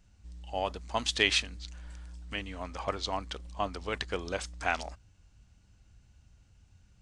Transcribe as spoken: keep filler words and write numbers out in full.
or the pump stations menu on the horizontal on the vertical left panel.